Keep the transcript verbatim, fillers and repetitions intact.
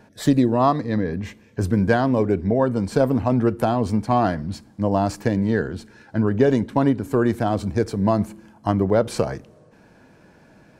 C D ROM image has been downloaded more than seven hundred thousand times in the last ten years, and we're getting twenty to thirty thousand hits a month on the website.